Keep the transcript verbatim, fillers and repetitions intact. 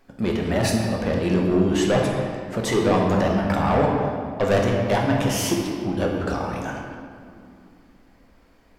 Mette Madsen og Pernille Rode Slot fortæller om, hvordan man graver, og hvad det er, man kan se ud af udgravningerne.